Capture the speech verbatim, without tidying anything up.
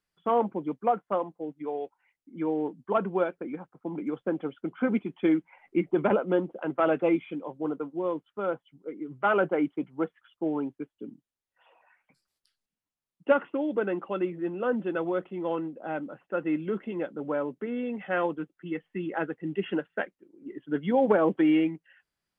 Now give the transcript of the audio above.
samples, your blood samples, your your blood work that you have performed at your center has contributed to is development and validation of one of the world's first validated risk scoring systems. Doug Thorburn and colleagues in London are working on um, a study looking at the well-being. How does P S C as a condition affect sort of your well-being?